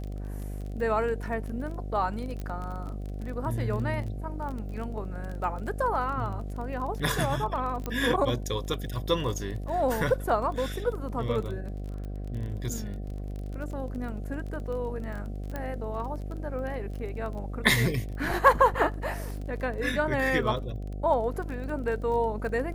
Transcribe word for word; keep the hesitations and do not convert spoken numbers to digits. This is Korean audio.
내 말을 잘 듣는 것도 아니니까. 그리고 사실 연애 상담 이런 거는 말 안 듣잖아. 자기가 하고 싶은 대로 하잖아 보통. 맞지. 어차피 답장너지. 어 그렇지 않아? 너 친구들도 다 그러지. 음 그치. 음. 그래서 그냥 들을 때도 그냥 그래 너가 하고 싶은 대로 해 이렇게 얘기하고 막 그렇게 약간 의견을 막, 어 어차피 의견 내도 그러니까 내